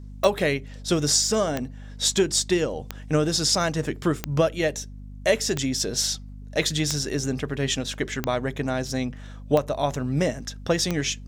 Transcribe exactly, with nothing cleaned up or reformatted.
okay, so the sun stood still. You know, this is scientific proof, but yet exegesis, exegesis is the interpretation of Scripture by recognizing what the author meant, placing your